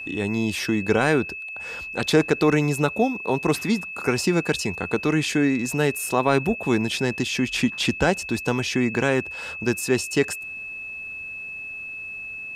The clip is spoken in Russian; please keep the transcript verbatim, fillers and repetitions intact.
и они еще играют. А человек, который не знаком, он просто видит красивая картинка, а который еще и знает слова и буквы, начинает еще ч- читать, то есть там еще играет вот эта связь текст.